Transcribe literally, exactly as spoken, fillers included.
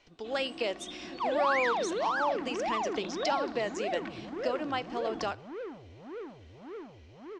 blankets, robes, all these kinds of things, dog beds even. Go to my pillow dot com.